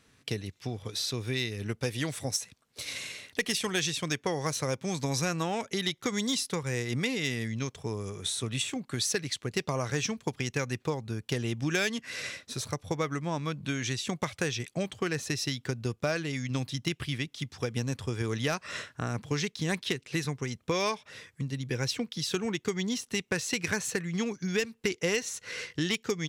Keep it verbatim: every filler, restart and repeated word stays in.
qu'elle est pour sauver le pavillon français. La question de la gestion des ports aura sa réponse dans un an et les communistes auraient aimé une autre solution que celle exploitée par la région propriétaire des ports de Calais et Boulogne. Ce sera probablement un mode de gestion partagé entre la C C I Côte d'Opale et une entité privée qui pourrait bien être Veolia. Un projet qui inquiète les employés de port. Une délibération qui, selon les communistes, est passée grâce à l'union U M P S. Les communistes